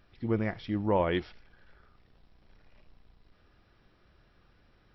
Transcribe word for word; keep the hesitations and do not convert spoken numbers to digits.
when they actually arrive.